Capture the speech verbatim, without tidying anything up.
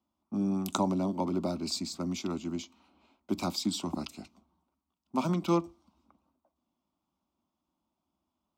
کاملا قابل بررسی است و میشه راجبش به تفصیل صحبت کرد. و همینطور